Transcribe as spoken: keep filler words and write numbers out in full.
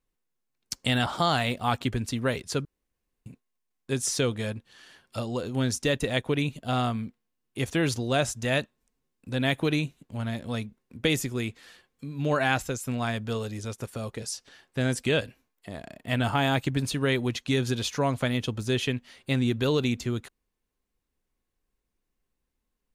and a high occupancy rate. So it's so good. Uh, when it's debt to equity, um, if there's less debt than equity, when I like basically more assets than liabilities, that's the focus, then that's good. Uh, and a high occupancy rate, which gives it a strong financial position and the ability to